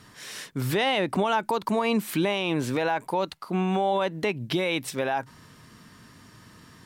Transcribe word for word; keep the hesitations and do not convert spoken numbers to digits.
וכמו להקות כמו In Flames, ולהקות כמו The Gates, ולהקות